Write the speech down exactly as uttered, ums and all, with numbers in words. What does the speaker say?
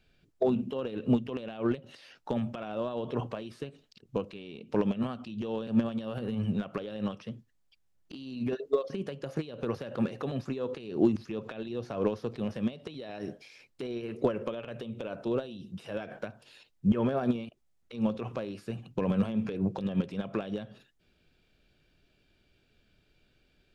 muy, tole- muy tolerable comparado a otros países, porque por lo menos aquí yo me he bañado en la playa de noche. Y yo digo, sí, está, está fría, pero o sea, como- es como un frío que, uy, frío cálido, sabroso, que uno se mete y ya te, el cuerpo agarra temperatura y se adapta. Yo me bañé en otros países, por lo menos en Perú, cuando me metí en la playa.